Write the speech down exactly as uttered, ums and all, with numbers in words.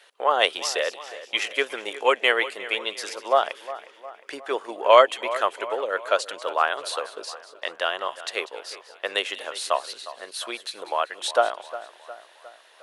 Why, he said, you should give them the ordinary conveniences of life. People who are to be comfortable are accustomed to lie on sofas and dine off tables, and they should have sauces and sweets in the modern style.